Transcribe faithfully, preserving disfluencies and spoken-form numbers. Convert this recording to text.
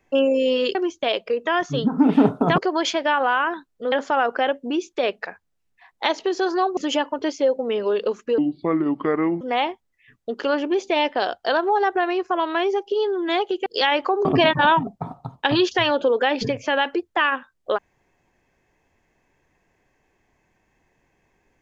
E bisteca. Então, assim, então que eu vou chegar lá, não quero falar, eu quero bisteca. As pessoas não, isso já aconteceu comigo. Eu falei, eu quero, né? Um quilo de bisteca. Elas vão olhar pra mim e falar, mas aqui, né? Que que... E aí, como não querer, não? A gente tá em outro lugar, a gente tem que se adaptar lá.